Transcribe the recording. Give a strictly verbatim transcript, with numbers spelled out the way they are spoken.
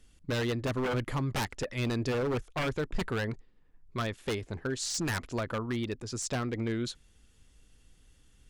Marian Devereaux had come back to Annandale with Arthur Pickering. My faith in her snapped like a reed at this astounding news.